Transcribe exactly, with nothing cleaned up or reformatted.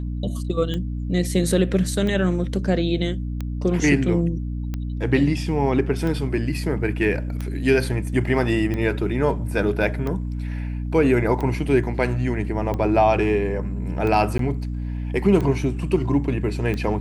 Azione. Nel senso, le persone erano molto carine. Ho conosciuto Quello. un... È bellissimo, le persone sono bellissime perché io adesso inizio, io prima di venire a Torino, zero techno, poi io ho conosciuto dei compagni di uni che vanno a ballare mm, all'Azimut e quindi ho conosciuto tutto il gruppo di persone, diciamo,